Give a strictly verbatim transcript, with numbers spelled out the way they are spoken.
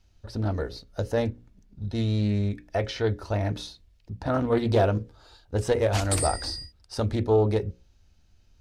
some numbers. I think the extra clamps, depending on where you get them, let's say eight hundred bucks. Some people get